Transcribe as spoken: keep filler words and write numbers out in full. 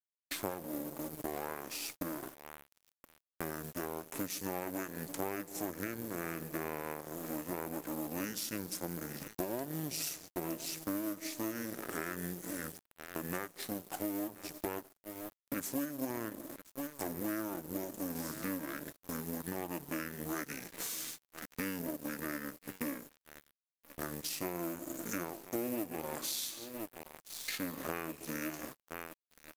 troubled by our spirit. And uh, Chris and I went and prayed for him and uh, was able to release him from his bonds, both spiritually and in the natural cords. But if we weren't aware of what we were doing, we would not have been ready to do what we needed to do. And so, you know, all of us should have the